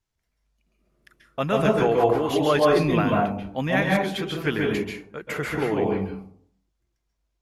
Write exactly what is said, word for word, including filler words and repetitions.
Another golf course lies inland, on the outskirts of the village, at Trefloyne.